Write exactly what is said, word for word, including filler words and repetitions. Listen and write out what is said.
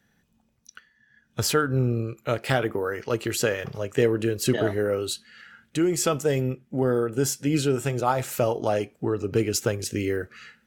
a certain uh, category, like you're saying, like they were doing superheroes, yeah. doing something where this these are the things I felt like were the biggest things of the year.